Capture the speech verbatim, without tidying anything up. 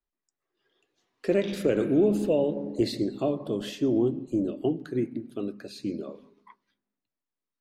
Krekt foar de oerfal is syn auto sjoen yn de omkriten fan it kasino.